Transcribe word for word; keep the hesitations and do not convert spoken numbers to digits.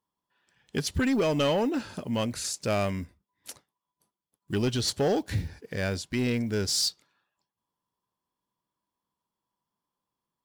It's pretty well known amongst um, religious folk as being this